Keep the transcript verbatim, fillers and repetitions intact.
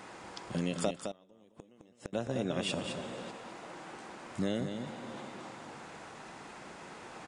يعني قال بعضهم يكونون من ثلاثة إلى عشرة. نعم